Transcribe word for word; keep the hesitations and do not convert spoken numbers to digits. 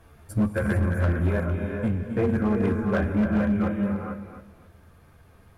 Mismo terreno familiar en Pedro de Valdivia Norte.